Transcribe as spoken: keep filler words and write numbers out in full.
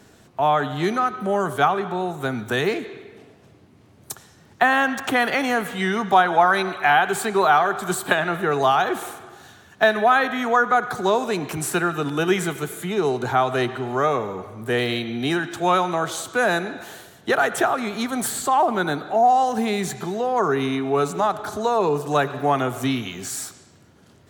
Are you not more valuable than they? And can any of you, by worrying, add a single hour to the span of your life? And why do you worry about clothing? Consider the lilies of the field, how they grow. They neither toil nor spin. Yet I tell you, even Solomon in all his glory was not clothed like one of these.